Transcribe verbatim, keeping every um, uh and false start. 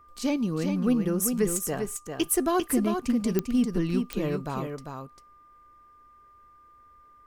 Genuine, Genuine Windows, Windows Vista. Vista. It's about it's connecting, about connecting to the people, to the people you care, you about. care about.